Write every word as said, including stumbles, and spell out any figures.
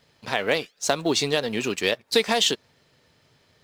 派瑞三部新传的女主角，最开始